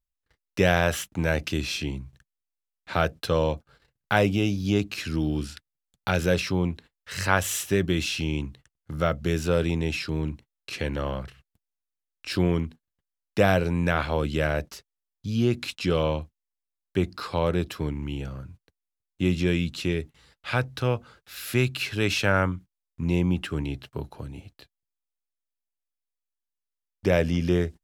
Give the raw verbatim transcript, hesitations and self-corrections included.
دست نکشین. حتی اگه یک روز ازشون خسته بشین و بذارینشون کنار. چون در نهایت یک جا به کارتون میان. یه جایی که حتی فکرشم نمیتونید بکنید. دلیل